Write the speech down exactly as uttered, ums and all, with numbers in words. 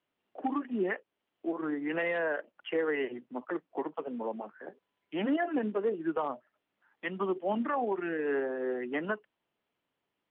குறுகிய ஒரு இணைய சேவையை மக்களுக்கு கொடுப்பதன் மூலமாக இணையம் என்பது இதுதான் என்பது போன்ற ஒரு எண்ணத்தை